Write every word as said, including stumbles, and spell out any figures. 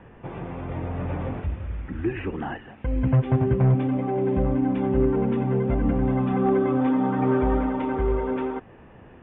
Le journal.